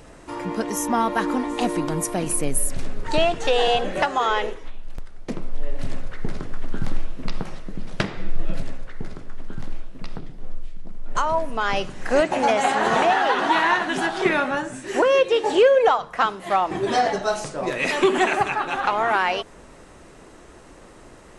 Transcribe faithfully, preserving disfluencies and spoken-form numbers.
Can put the smile back on everyone's faces. Get in, come on. Oh my goodness me! Yeah, there's a few of us. Where did you lot come from? We met at the bus stop. Yeah, yeah. All right.